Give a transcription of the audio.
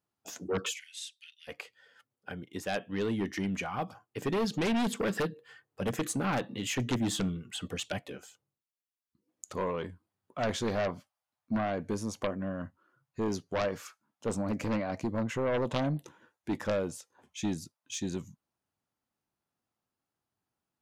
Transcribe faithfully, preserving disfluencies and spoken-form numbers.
work stress. Like, I mean, is that really your dream job? If it is, maybe it's worth it. But if it's not, it should give you some some perspective. Totally. I actually have my business partner, his wife doesn't like getting acupuncture all the time because she's she's a